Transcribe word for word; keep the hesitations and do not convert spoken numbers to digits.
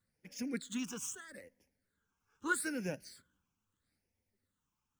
in which Jesus said it. Listen to this.